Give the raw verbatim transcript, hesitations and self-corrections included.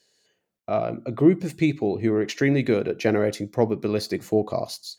um, a group of people who are extremely good at generating probabilistic forecasts